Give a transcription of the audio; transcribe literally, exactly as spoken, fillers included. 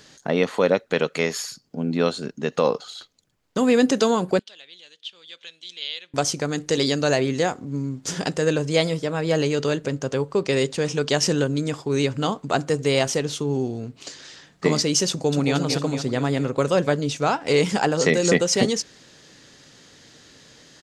ahí afuera, pero que es un Dios de, de todos. No, obviamente tomo en cuenta la Biblia. De hecho, yo aprendí a leer básicamente leyendo la Biblia. Mm, Antes de los diez años ya me había leído todo el Pentateuco, que de hecho es lo que hacen los niños judíos, ¿no? Antes de hacer su, ¿cómo Sí, se dice? Su su comunión, no sé comunión. cómo se llama, ya no recuerdo, el Bar Mishvah, eh, a los, Sí, de los sí. doce años